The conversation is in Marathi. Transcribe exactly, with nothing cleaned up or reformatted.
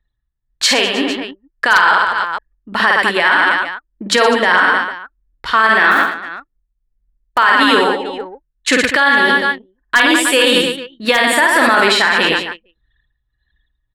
छैन, काप, भातिया, जौला, फाना, पालियो, चुटकानी आणि सेई यांचा समावेश आहे.